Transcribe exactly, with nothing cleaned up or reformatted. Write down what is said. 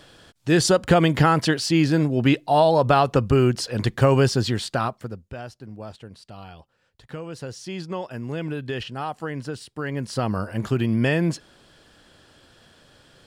This upcoming concert season will be all about the boots, and Tecovas is your stop for the best in Western style. Tecovas has seasonal and limited edition offerings this spring and summer, including men's